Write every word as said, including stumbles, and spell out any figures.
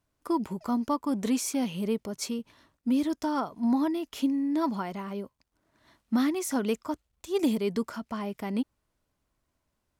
को भूकम्पको दृश्य हेरेपछि मेरो त मनै खिन्न भएर आयो। मानिसहरूले कति धेरै दुःख पाएका नि!